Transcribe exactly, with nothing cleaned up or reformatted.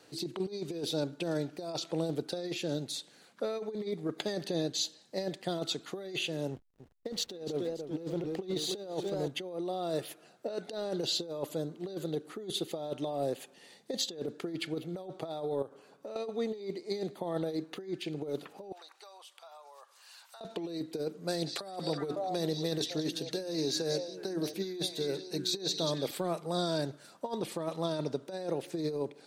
easy believism during gospel invitations. Uh, we need repentance and consecration instead of, of living to please self and enjoy life, uh, dying to self and living the crucified life. Instead of preaching with no power, uh, we need incarnate preaching with Holy Ghost power. I believe the main problem with many ministries today is that they refuse to exist on the front line, on the front line of the battlefield,